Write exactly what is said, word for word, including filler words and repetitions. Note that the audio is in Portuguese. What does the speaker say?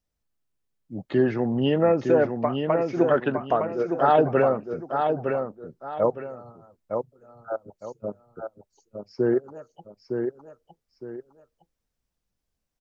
O queijo Minas, o queijo é Minas parecido é com aquele parecido com ai branco, ai branco, é o branco, é o branco, sei, sei, sei.